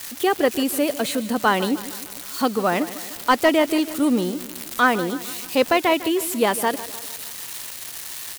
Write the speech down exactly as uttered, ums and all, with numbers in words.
इतक्या प्रतीचे अशुद्ध पाणी, हगवण, आतड्यातील कृमी आणि हेपॅटायटिस यासारख्या